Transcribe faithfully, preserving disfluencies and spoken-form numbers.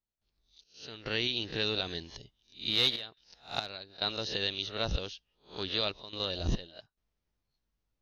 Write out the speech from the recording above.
Sonreí incrédulamente, y ella, arrancándose de mis brazos, huyó al fondo de la celda.